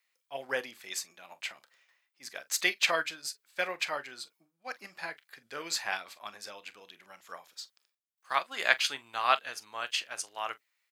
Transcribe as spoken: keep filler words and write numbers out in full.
already facing Donald Trump. He's got state charges, federal charges. What impact could those have on his eligibility to run for office? Probably actually not as much as a lot of